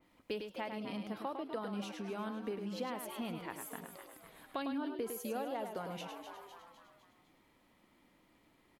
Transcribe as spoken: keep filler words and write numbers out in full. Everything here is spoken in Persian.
بهترین انتخاب دانشجویان به ویژه از هند هستند. با این حال بسیاری از دانش